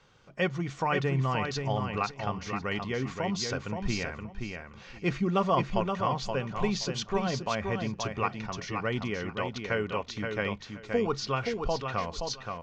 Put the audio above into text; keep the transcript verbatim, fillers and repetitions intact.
Every Friday Every night Friday on night Black Country, on Black Radio, Country from seven p m If you love our if podcast, love our then podcast, please subscribe, then please subscribe by heading to black country radio dot co dot u k forward slash podcasts.